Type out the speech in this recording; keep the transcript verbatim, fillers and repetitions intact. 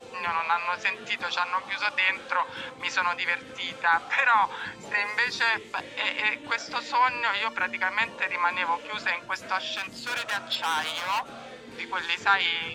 No, non hanno sentito, ci hanno chiuso dentro, mi sono divertita, però se invece e, e questo sogno io praticamente rimanevo chiusa in questo ascensore di acciaio, di quelli sai